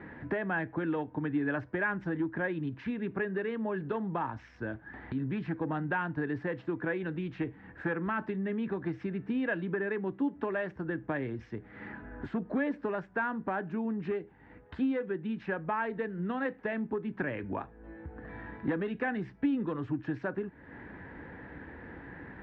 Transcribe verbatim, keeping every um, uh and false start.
Il tema è quello, come dire, della speranza degli ucraini. Ci riprenderemo il Donbass. Il vice comandante dell'esercito ucraino dice: fermato il nemico che si ritira, libereremo tutto l'est del paese. Su questo la stampa aggiunge: Kiev dice a Biden non è tempo di tregua. Gli americani spingono sul cessate il